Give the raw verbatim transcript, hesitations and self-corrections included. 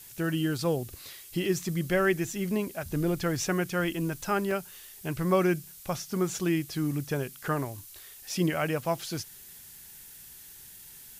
thirty years old. He is to be buried this evening at the military cemetery in Netanya and promoted posthumously to lieutenant colonel. Senior I D F officers